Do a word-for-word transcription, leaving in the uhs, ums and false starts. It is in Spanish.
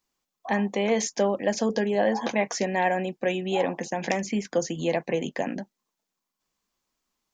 Ante esto, las autoridades reaccionaron y prohibieron que San Francisco siguiera predicando.